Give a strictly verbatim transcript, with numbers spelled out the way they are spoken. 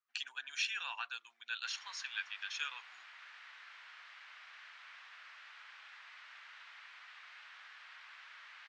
يمكن أن يشير عدد من الأشخاص الذين شاركوا.